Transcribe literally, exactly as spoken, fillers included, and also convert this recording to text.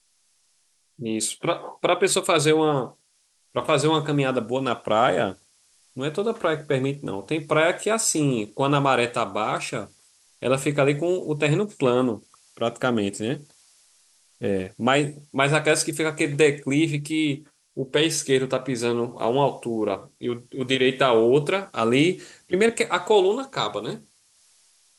Isso. Para a pessoa fazer uma, para fazer uma caminhada boa na praia, não é toda praia que permite, não. Tem praia que, assim, quando a maré tá baixa, ela fica ali com o terreno plano, praticamente, né? É. Mas, mas aquelas que fica aquele declive que o pé esquerdo tá pisando a uma altura e o, o direito a outra, ali. Primeiro que a coluna acaba, né?